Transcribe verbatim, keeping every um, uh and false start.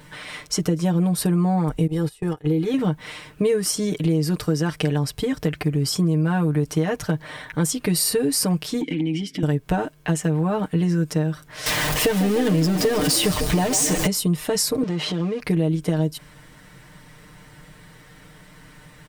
c'est-à-dire non seulement et bien sûr les livres, mais aussi les autres arts qu'elle inspire, tels que le cinéma ou le théâtre, ainsi que ceux sans qui elle n'existerait pas, à savoir les auteurs. Faire venir les auteurs sur place, est-ce une façon d'affirmer que la littérature